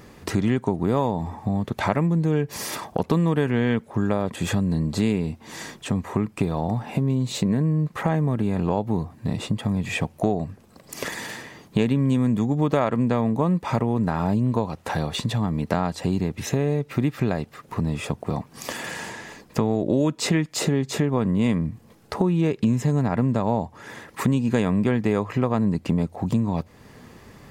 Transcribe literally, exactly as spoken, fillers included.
드릴 거고요. 어, 또 다른 분들 어떤 노래를 골라주셨는지 좀 볼게요. 혜민 씨는 프라이머리의 러브 네, 신청해 주셨고, 예림님은 누구보다 아름다운 건 바로 나인 것 같아요. 신청합니다. 제이레빗의 뷰티풀 라이프 보내주셨고요. 또 오칠칠칠 번님, 토이의 인생은 아름다워 분위기가 연결되어 흘러가는 느낌의 곡인 것